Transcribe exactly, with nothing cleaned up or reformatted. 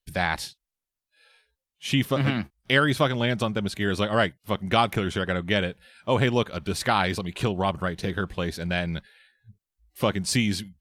that. She fucking mm-hmm. Ares fucking lands on Themyscira. Is like, all right, fucking God Killer's here. I gotta get it. Oh, hey, look, a disguise. Let me kill Robin Wright, take her place, and then fucking sees